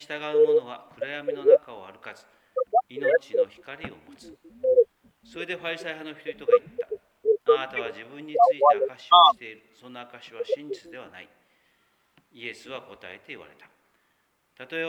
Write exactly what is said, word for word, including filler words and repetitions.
従う者は暗闇の中を歩かず、命の光を持つ。それでファリサイ派の人々が言った。あなたは自分について証しをしている。その証しは真実ではない。イエスは答えて言われた。たとえ